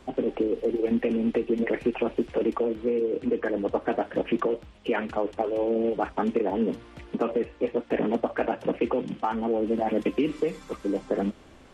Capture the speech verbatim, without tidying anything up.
pero que evidentemente tiene registros históricos de, de terremotos catastróficos que han causado bastante daño. Entonces, esos terremotos catastróficos van a volver a repetirse, porque los terremotos